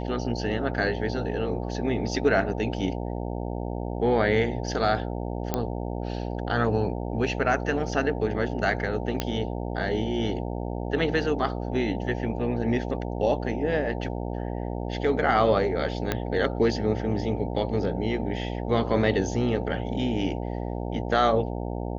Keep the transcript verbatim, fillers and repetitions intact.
que lança no cinema, cara, às vezes eu, eu não consigo me, me segurar, eu tenho que ir. Pô, aí, sei lá, falo, ah não, vou, vou esperar até lançar depois, mas não dá, cara, eu tenho que ir. Aí, também às vezes eu marco de, de ver filme com alguns amigos com a pipoca e é tipo, acho que é o graal aí, eu acho, né? Melhor coisa ver um filmezinho com pipoca com os amigos, ver uma comédiazinha pra rir e tal.